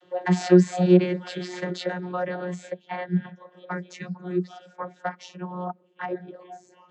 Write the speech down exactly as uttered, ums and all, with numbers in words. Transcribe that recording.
Associated to such a modulus M are two groups for fractional ideals.